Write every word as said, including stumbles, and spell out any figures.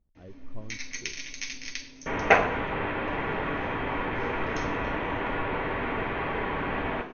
I can't see.